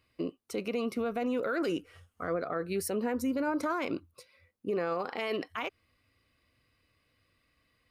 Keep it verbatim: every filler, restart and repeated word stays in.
to getting to a venue early, or I would argue sometimes even on time, you know, and I